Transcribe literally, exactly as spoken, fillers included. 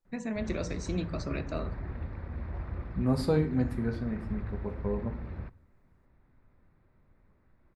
Es ser mentiroso y cínico sobre todo. No soy mentiroso ni cínico, por favor, no.